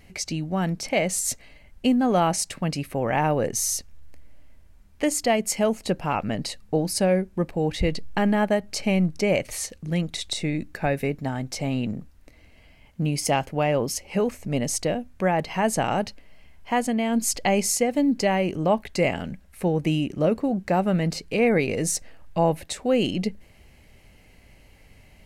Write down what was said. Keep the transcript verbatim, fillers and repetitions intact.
sixty-one tests in the last twenty-four hours. The state's health department also reported another ten deaths linked to COVID nineteen. New South Wales Health Minister Brad Hazzard has announced a seven-day lockdown for the local government areas of Tweed